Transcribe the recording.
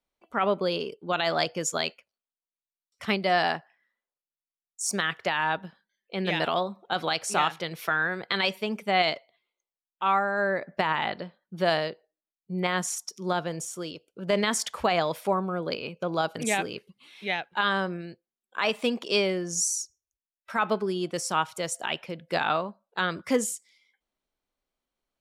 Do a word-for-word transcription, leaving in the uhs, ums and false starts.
probably what I like is like kind of smack dab in the yeah. middle of like soft yeah. and firm. And I think that our bed, the Nest Love and Sleep, the Nest Quail, formerly the Love and yep. Sleep, yeah, um, I think is probably the softest I could go. Um, because